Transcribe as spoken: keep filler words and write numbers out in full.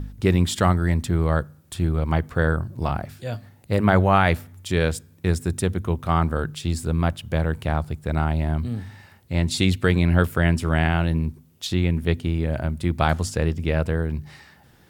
getting stronger into our to uh, my prayer life. Yeah. And my wife just is the typical convert. She's the much better Catholic than I am. Mm. And she's bringing her friends around, and she and Vicki uh, do Bible study together. And